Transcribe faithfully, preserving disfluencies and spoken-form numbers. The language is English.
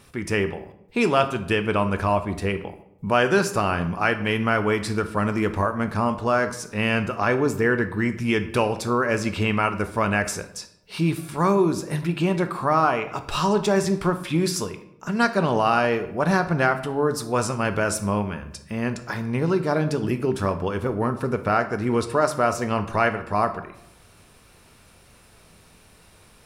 coffee table. He left a divot on the coffee table. By this time, I'd made my way to the front of the apartment complex, and I was there to greet the adulterer as he came out of the front exit. He froze and began to cry, apologizing profusely. I'm not gonna lie, what happened afterwards wasn't my best moment, and I nearly got into legal trouble if it weren't for the fact that he was trespassing on private property.